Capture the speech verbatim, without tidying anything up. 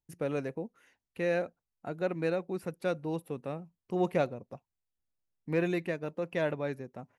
पहले देखो कि अगर मेरा कोई सच्चा दोस्त होता तो वो क्या करता, मेरे लिए क्या करता, क्या एडवाइस देता।